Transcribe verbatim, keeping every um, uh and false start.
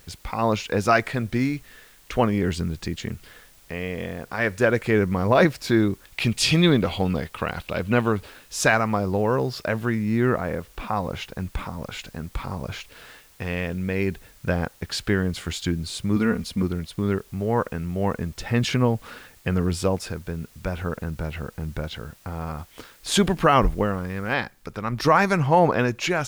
as polished as I can be twenty years into teaching. And I have dedicated my life to continuing to hone that craft. I've never sat on my laurels. Every year I have polished and polished and polished and made that experience for students smoother and smoother and smoother, more and more intentional, and the results have been better and better and better. Uh, super proud of where I am at. But then I'm driving home, and it just